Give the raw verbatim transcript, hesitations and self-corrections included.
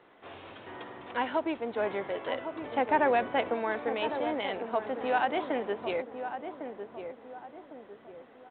I hope you've enjoyed your visit. Check out our website for more information and hope to see you at auditions this year.